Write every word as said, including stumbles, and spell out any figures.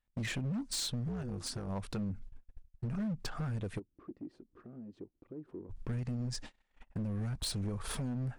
You should not smile so often, and I am tired of your pretty surprise, your playful upbraidings, and the raps of your fun.